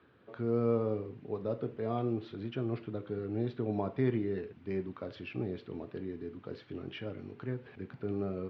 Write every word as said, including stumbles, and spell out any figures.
Că o dată pe an, să zicem, nu știu dacă nu este o materie de educație și nu este o materie de educație financiară, nu cred, decât în